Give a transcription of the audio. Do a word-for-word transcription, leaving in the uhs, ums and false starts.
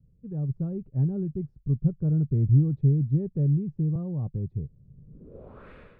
વ્યાવસાયિક એનાલિટિક્સ પૃથક્કરણ પેઢીઓ છે જે તેમની સેવાઓ આપે છે.